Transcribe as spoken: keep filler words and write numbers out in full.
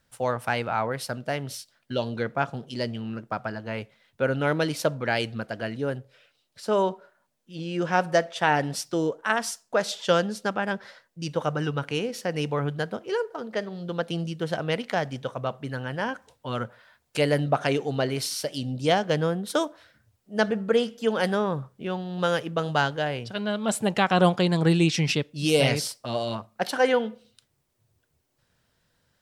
four or five hours. Sometimes longer pa kung ilan yung nagpapalagay. Pero normally sa bride, matagal yun. So, you have that chance to ask questions na parang, dito ka ba lumaki sa neighborhood na to? Ilang taon ka nung dumating dito sa Amerika? Dito ka ba pinanganak? Or kailan ba kayo umalis sa India? Ganon. So, nabe-break yung ano, yung mga ibang bagay. Tsaka na mas nagkakaroon kayo ng relationship. Yes. Right? Oo. At saka yung